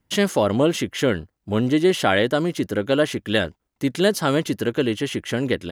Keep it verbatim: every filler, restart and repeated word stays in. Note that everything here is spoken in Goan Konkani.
अशें फॉर्मल शिक्षण, म्हणजे जें शाळेंत आमी चित्रकला शिकल्यांत, तितलेंच हांवें चित्रकलेचें शिक्षण घेतलें.